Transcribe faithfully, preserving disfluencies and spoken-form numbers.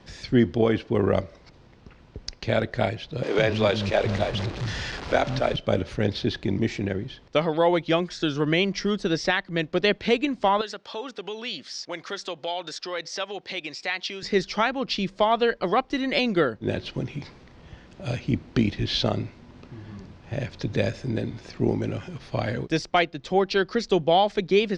three boys were uh, catechized, uh, evangelized, catechized, and baptized by the Franciscan missionaries. The heroic youngsters remained true to the sacrament, but their pagan fathers opposed the beliefs. When Cristobal destroyed several pagan statues, his tribal chief father erupted in anger. And that's when he uh, he beat his son half to death and then threw him in a, a fire. Despite the torture, Cristobal forgave his